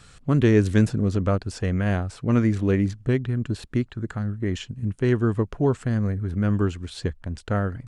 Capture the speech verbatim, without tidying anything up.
One day, as Vincent was about to say Mass, one of these ladies begged him to speak to the congregation in favor of a poor family whose members were sick and starving.